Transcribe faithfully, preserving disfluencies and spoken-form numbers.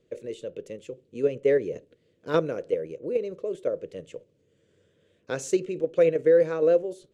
definition of potential. You ain't there yet. I'm not there yet. We ain't even close to our potential. I see people playing at very high levels.